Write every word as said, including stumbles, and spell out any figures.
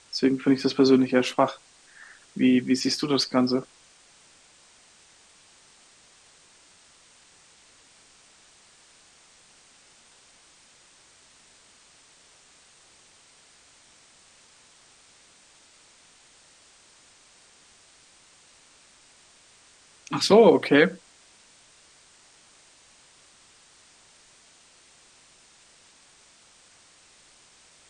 Deswegen finde ich das persönlich eher schwach. Wie, wie siehst du das Ganze? Ach so, okay.